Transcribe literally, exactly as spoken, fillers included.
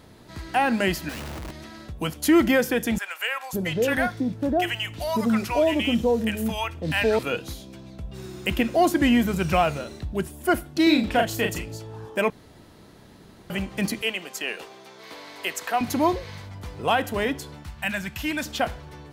and masonry. With two gear settings and a variable speed, a variable trigger, speed trigger, giving you all giving the control, all you, the control you need in forward in and forward. reverse. It can also be used as a driver with fifteen clutch settings that'll be into any material. It's comfortable, lightweight, and has a keyless chuck